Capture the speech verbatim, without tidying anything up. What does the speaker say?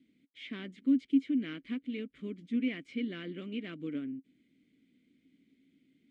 সাজগোজ কিছু না থাকলেও ঠোঁট জুড়ে আছে লাল রঙের আবরণ।